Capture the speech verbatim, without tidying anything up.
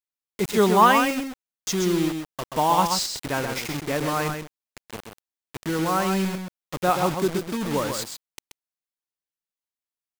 if you're lying to a boss, get out of a strict deadline, if you're lying about how good the food was,